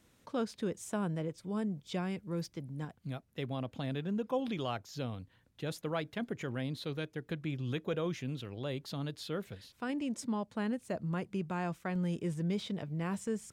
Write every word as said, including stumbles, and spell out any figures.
close to its sun that it's one giant roasted nut. Yep, they want to plant it in the Goldilocks zone, just the right temperature range so that there could be liquid oceans or lakes on its surface. Finding small planets that might be biofriendly is the mission of NASA's